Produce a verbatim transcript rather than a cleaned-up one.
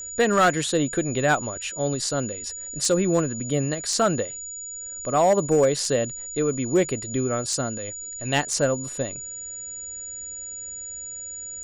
Ben Rogers said he couldn't get out much, only Sundays, and so he wanted to begin next Sunday. But all the boys said it would be wicked to do it on Sunday, and that settled the thing.